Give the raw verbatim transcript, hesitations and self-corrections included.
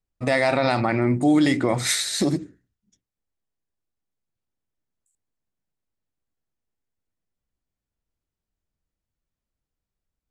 Te agarra la mano en público.